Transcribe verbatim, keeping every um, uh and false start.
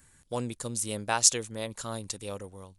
one becomes the ambassador of mankind to the outer world.